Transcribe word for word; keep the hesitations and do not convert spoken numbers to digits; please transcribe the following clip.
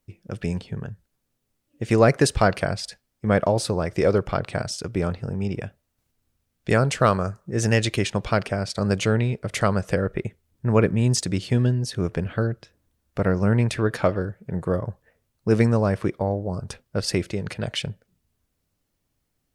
of being human. If you like this podcast, you might also like the other podcasts of Beyond Healing Media. Beyond Trauma is an educational podcast on the journey of trauma therapy and what it means to be humans who have been hurt but are learning to recover and grow, living the life we all want of safety and connection.